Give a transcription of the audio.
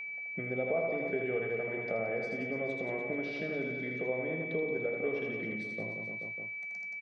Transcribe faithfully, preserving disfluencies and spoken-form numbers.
Nella parte inferiore frammentaria si riconoscono alcune scene del ritrovamento della croce di Cristo.